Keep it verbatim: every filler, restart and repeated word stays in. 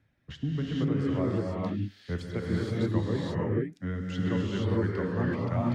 Nim będziemy realizowali wstrefy lotniskowej przy drodze drogowej do Wojta.